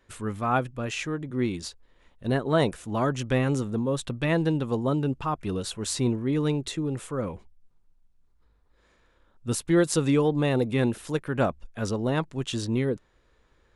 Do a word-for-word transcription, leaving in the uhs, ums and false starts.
revived by sure degrees, and at length large bands of the most abandoned of a London populace were seen reeling to and fro. The spirits of the old man again flickered up, as a lamp which is near it